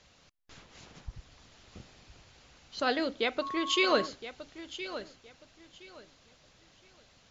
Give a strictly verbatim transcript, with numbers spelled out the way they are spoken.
салют я подключилась